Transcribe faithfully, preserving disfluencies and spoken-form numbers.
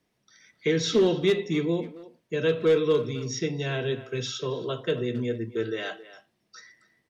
E il suo obiettivo era quello di insegnare presso l'Accademia di Belle Arti.